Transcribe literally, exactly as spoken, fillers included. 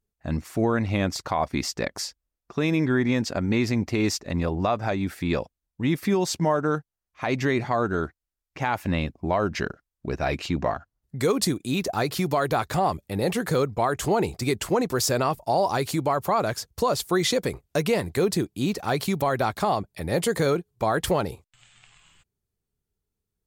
and four enhanced coffee sticks. Clean ingredients, amazing taste, and you'll love how you feel. Refuel smarter, hydrate harder, caffeinate larger with I Q Bar. Go to eat I Q bar dot com and enter code bar twenty to get twenty percent off all I Q Bar products plus free shipping. Again, go to eat I Q bar dot com and enter code bar twenty.